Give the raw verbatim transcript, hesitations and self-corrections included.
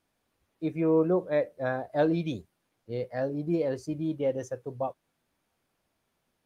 if you look at uh, L E D, okay, L E D, L C D dia ada satu bulb